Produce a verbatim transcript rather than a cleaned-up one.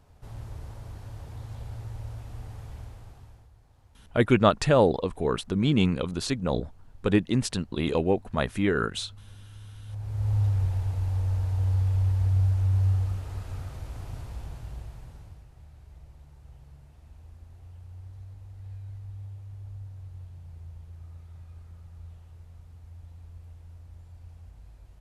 I could not tell, of course, the meaning of the signal, but it instantly awoke my fears.